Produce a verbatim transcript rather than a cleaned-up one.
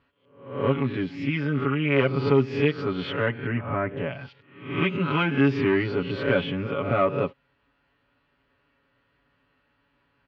Welcome to Season three, Episode six of the Strike three Podcast. We conclude this series of discussions about the